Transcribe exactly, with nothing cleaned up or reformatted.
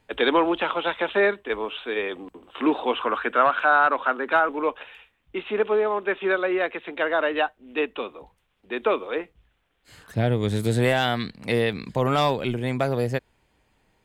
tenemos muchas cosas que hacer, tenemos eh, flujos con los que trabajar, hojas de cálculo, y si le podíamos decir a la I A que se encargara ella de todo, de todo, ¿eh? Claro, pues esto sería, eh, por un lado, el primer impacto puede ser